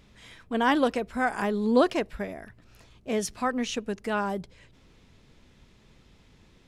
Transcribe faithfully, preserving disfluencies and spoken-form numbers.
When I look at prayer, I look at prayer as partnership with God